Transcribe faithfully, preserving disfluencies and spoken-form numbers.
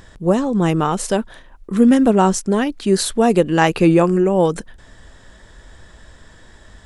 "Well, my master, remember last night you swaggered like a young lord."